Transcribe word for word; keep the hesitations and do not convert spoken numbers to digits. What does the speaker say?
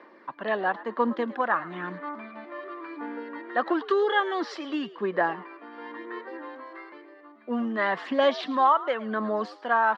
apre all'arte contemporanea. La cultura non si liquida. Un flash mob è una mostra